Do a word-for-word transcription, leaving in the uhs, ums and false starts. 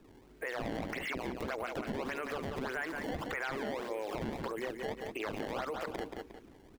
però que sí que pot aguantar per lo menos dos o tres anys esperant el projecte i claro,